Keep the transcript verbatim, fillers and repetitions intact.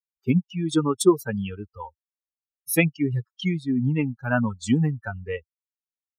研究所の調査によると、せんきゅうひゃくきゅうじゅうにねんからのじゅうねんかんで、